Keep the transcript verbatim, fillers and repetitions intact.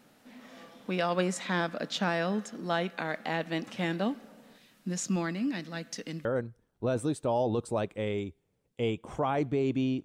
We always have a child light our Advent candle. This morning, I'd like to invite... Leslie Stahl looks like a, a crybaby